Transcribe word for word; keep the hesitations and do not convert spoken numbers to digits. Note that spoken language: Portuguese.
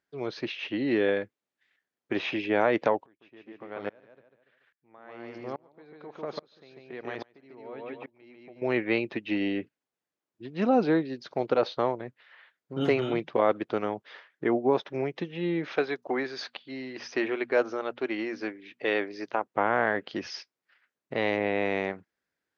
mesmo assistir, é prestigiar e tal, curtir ali com a galera. Mas não é uma coisa que eu faço sempre, é mais periódico, meio como um evento de, de, de lazer, de descontração, né? Não tenho Uhum. muito hábito, não. Eu gosto muito de fazer coisas que estejam ligadas à natureza, vi- é, visitar parques, é,